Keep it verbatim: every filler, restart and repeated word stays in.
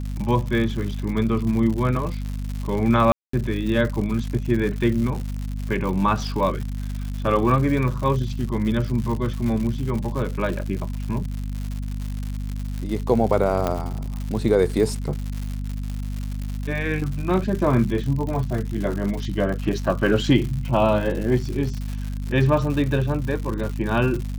voces o instrumentos muy buenos con una base, te diría, como una especie de techno, pero más suave. O sea, lo bueno que tiene el house es que combinas un poco, es como música un poco de playa, digamos, ¿no? Y es como para música de fiesta. Eh, no exactamente, es un poco más tranquila que música de fiesta, pero sí, o sea, es, es, es bastante interesante porque al final